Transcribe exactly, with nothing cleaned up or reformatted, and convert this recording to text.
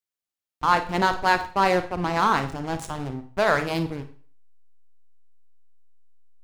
I cannot flash fire from my eyes unless I am very angry.